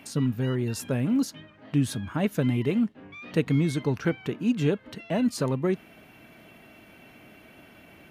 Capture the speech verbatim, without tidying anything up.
some various things, do some hyphenating, take a musical trip to Egypt, and celebrate